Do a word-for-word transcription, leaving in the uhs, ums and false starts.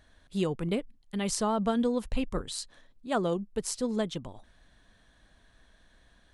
He opened it, and I saw a bundle of papers, yellowed but still legible.